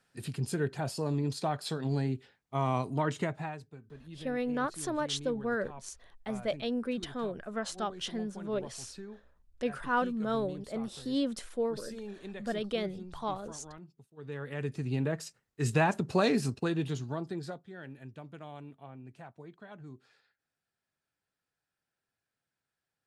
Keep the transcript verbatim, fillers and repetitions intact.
if you consider Tesla, meme stock, certainly uh, large cap has, but, but even hearing not so much the words the top, as the uh, angry tone of Rostopchin's voice. The crowd moaned and heaved forward, but again paused. Before they're added to the index. Is that the play? Is the play to just run things up here and, and dump it on, on the cap weight crowd who